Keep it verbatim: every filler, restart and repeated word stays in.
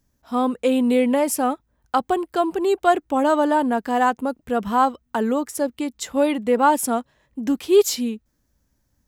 हम एहि निर्णयसँ अपन कम्पनी पर पड़यवला नकारात्मक प्रभाव आ लोकसभकेँ छोड़ि देबासँ दुखी छी।